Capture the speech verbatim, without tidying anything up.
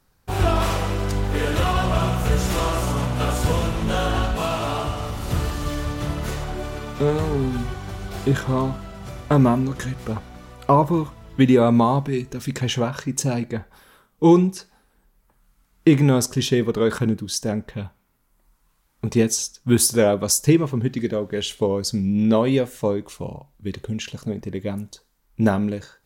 Oh, ich habe eine Männergrippe. Aber weil ich ein Mann bin, darf ich keine Schwäche zeigen. Und irgendein Klischee, das ihr euch ausdenken könnt. Und jetzt wisst ihr auch, was das Thema vom heutigen Tag ist, von unserem neuen Folge von «Wieder künstlich noch intelligent», nämlich